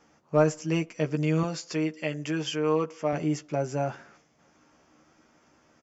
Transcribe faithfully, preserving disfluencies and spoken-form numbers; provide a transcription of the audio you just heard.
Westlake Avenue, Saint Andrews Road, Far East Plaza.